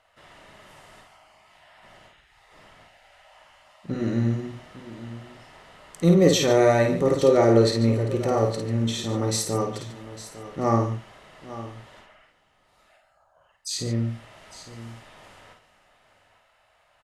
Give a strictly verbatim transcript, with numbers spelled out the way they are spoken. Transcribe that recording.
Mm, mm. Invece in Portogallo se mi è capitato, io non ci sono mai stato. Ah, sì.